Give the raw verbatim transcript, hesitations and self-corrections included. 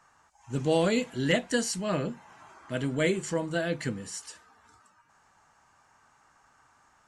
The boy leapt as well, but away from the alchemist.